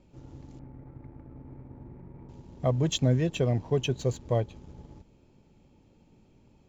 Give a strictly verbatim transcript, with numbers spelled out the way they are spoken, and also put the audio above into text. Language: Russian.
Обычно вечером хочется спать.